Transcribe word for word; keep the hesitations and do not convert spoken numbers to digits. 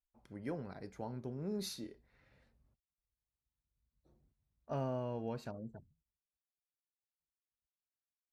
不用来装东西。呃，我想一想，